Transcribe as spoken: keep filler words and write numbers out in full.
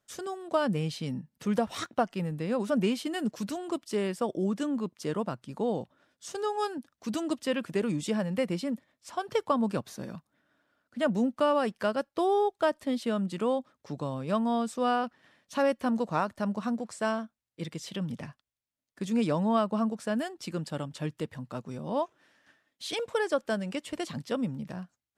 수능과 내신 둘 다 확 바뀌는데요. 우선 내신은 구 등급제에서 오 등급제로 바뀌고 수능은 구 등급제를 그대로 유지하는데 대신 선택 과목이 없어요. 그냥 문과와 이과가 똑같은 시험지로 국어, 영어, 수학, 사회탐구, 과학탐구, 한국사 이렇게 치릅니다. 그중에 영어하고 한국사는 지금처럼 절대평가고요. 심플해졌다는 게 최대 장점입니다.